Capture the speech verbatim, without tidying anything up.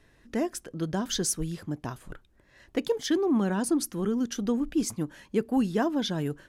текст, додавши своїх метафор. Таким чином ми разом створили чудову пісню, яку, я вважаю,